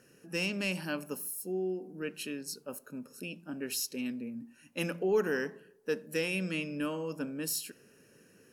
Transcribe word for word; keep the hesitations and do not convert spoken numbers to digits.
they may have the full riches of complete understanding, in order that they may know the mystery